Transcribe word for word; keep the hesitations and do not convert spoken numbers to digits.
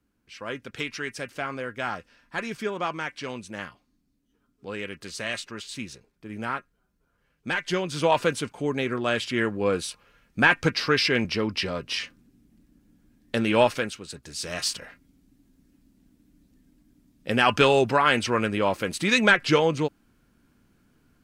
right? The Patriots had found their guy. How do you feel about Mac Jones now? Well, he had a disastrous season, did he not? Mac Jones' offensive coordinator last year was Matt Patricia and Joe Judge. And the offense was a disaster. And now Bill O'Brien's running the offense. Do you think Mac Jones will